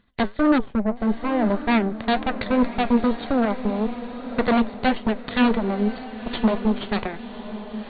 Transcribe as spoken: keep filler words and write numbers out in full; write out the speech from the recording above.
As soon as he was entirely bent, I took two seventy-two at me, with an expression of countenance which made me shudder.